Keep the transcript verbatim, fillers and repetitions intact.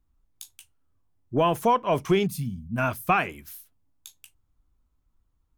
One fourth of twenty na five.